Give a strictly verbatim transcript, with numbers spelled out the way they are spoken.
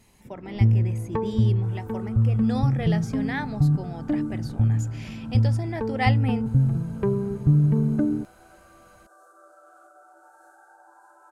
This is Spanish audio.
la forma en la que decidimos, la forma en que nos relacionamos con otras personas. Entonces, naturalmente,